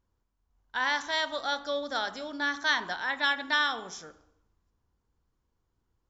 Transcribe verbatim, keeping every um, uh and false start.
I have a got 就难看的 I don't know